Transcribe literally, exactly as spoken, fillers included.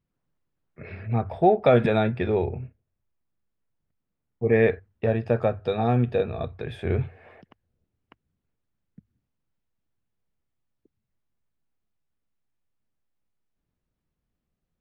まあ、後悔じゃないけど、これやりたかったな、みたいなのあったりする？